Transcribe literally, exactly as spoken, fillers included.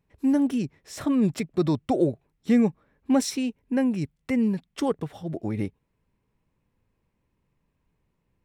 ꯅꯪꯒꯤ ꯁꯝ ꯆꯤꯛꯄꯗꯣ ꯇꯣꯛꯑꯣ꯫ ꯌꯦꯡꯉꯨ, ꯃꯁꯤ ꯅꯪꯒꯤ ꯇꯤꯟꯅ ꯆꯣꯠꯄ ꯐꯥꯎꯕ ꯑꯣꯏꯔꯦ꯫